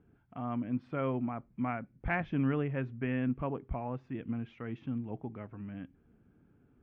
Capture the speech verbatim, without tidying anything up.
Um, and so my, my passion really has been public policy, administration, local government.